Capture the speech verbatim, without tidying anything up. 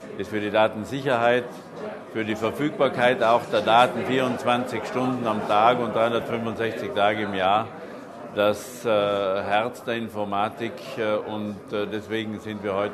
ist für die Datensicherheit, für die Verfügbarkeit auch der Daten vierundzwanzig Stunden am Tag und dreihundertfünfundsechzig Tage im Jahr das Herz der Informatik, und deswegen sind wir heute